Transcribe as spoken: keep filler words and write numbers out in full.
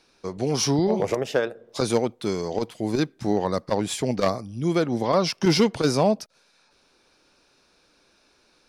Euh, bonjour. Bonjour Michel. Très heureux de te retrouver pour la parution d'un nouvel ouvrage que je présente